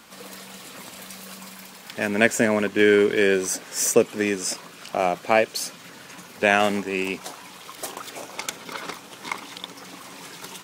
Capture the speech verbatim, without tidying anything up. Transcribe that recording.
And the next thing I want to do is slip these uh, pipes down the